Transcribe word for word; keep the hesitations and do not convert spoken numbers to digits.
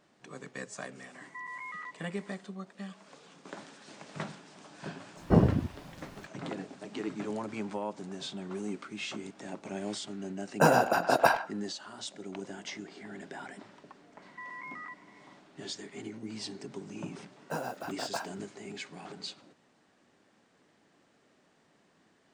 Or their bedside manner. Can I get back to work now? I get it. I get it. You don't want to be involved in this, and I really appreciate that, but I also know nothing happens in this hospital without you hearing about it. Is there any reason to believe Lisa's done the things Robin's